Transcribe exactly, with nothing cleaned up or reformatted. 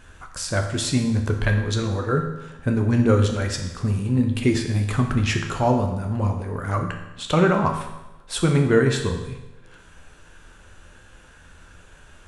After seeing that the pen was in order and the windows nice and clean in case any company should call on them while they were out, started off, swimming very slowly.